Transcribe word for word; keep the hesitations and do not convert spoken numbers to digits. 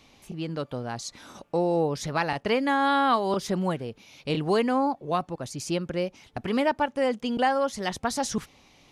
recibiendo todas. O se va la trena o se muere. El bueno, guapo casi siempre, la primera parte del tinglado se las pasa sufriendo